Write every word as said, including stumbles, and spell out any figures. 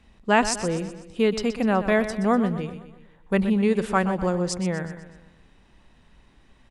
Lastly, he had taken Albert to Normandy, when he knew the final blow was near.